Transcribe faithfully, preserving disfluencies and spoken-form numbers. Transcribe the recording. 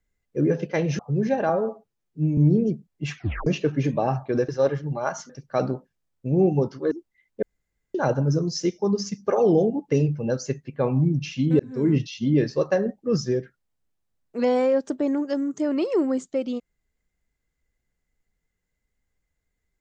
eu ia ficar enjoado. No geral, mini excursões que eu fiz de barco, que eu dez horas no máximo, ter ficado uma ou duas, eu não sei nada, mas eu não sei quando se prolonga o tempo, né? Você fica um dia, Uhum. dois dias, ou até num cruzeiro. É, eu também não, eu não tenho nenhuma experiência.